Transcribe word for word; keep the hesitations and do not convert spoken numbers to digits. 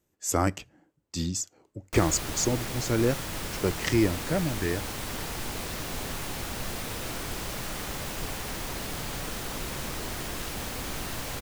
cinq, dix ou quinze pour cent de ton salaire, tu vas créer un camembert